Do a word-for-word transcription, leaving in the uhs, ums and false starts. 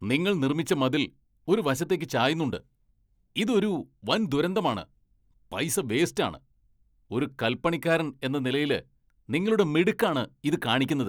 നിങ്ങൾ നിർമ്മിച്ച മതിൽ ഒരു വശത്തേക്ക് ചായുന്നുണ്ട്, ഇത് ഒരു വൻ ദുരന്തമാണ്, പൈസ വേസ്റ്റ് ആണ്, ഒരു കൽപ്പണിക്കാരൻ എന്ന നിലയില് നിങ്ങളുടെ മിടുക്കാണ് ഇത് കാണിക്കുന്നത്.